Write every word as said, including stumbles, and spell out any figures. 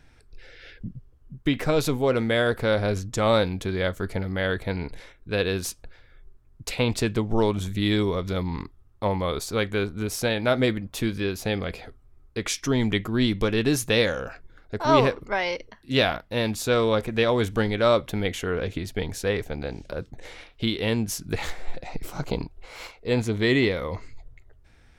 because of what America has done to the African American that has tainted the world's view of them almost like the the same, not maybe to the same like extreme degree, but it is there. Like oh, we ha- right. Yeah, and so like they always bring it up to make sure that he's being safe, and then uh, he ends the he fucking ends the video